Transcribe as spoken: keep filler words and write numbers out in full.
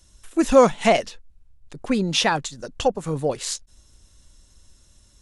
"With her head!" the Queen shouted at the top of her voice.